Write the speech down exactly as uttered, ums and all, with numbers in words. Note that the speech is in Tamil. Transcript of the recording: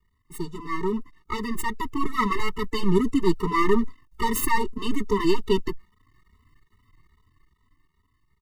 செய்யுமாறும் அதன் சட்டப்பூர்வ அமலாக்கத்தை நிறுத்தி வைக்குமாறும் கர்சாய் நீதித்துறையை கேட்டு